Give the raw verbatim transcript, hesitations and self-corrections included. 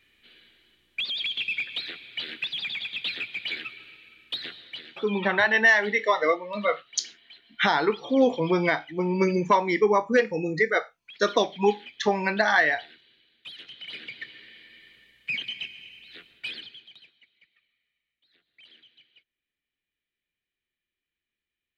คือมึงทำได้แน่ๆวิธีกรแต่ว่ามึงต้องแบบหาลูกคู่ของมึงอ่ะมึงมึงมึงพอมีป่ะว่าเพื่อนของมึงที่แบบจะตบมุกชงกันได้อ่ะ